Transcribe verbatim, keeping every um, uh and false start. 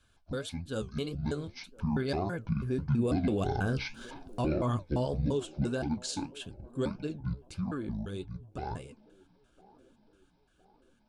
Versions of many films superiority who otherwise are almost without exception greatly deteriorated by it.